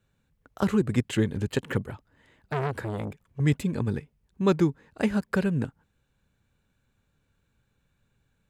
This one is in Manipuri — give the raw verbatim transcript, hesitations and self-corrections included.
ꯑꯔꯣꯏꯕꯒꯤ ꯇ꯭ꯔꯦꯟ ꯑꯗꯨ ꯆꯠꯈ꯭ꯔꯕ꯭ꯔꯥ? ꯑꯩꯍꯥꯛ ꯍꯌꯦꯡ ꯃꯤꯇꯤꯡ ꯑꯃ ꯂꯩ, ꯃꯗꯨ ꯑꯩꯍꯥꯛ ꯀꯔꯝꯅ